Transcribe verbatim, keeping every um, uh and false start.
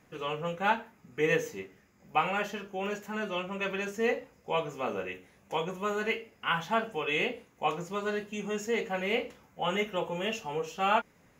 জনসংখ্যা বেড়েছে। বাংলাদেশের কোন স্থানে জনসংখ্যা বেড়েছে? কক্সবাজারে। কক্সবাজারে আসার পরে কক্সবাজারে কি হয়েছে, এখানে অনেক রকমের সমস্যার